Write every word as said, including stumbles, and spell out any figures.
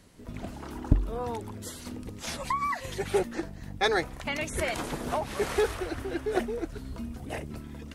Oh. Henry. Henry, sit. Oh.